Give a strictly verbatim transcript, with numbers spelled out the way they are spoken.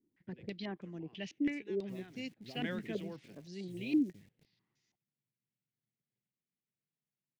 Pas très bien comment les classer et on mettait tout ça bout à bout. Ça faisait une ligne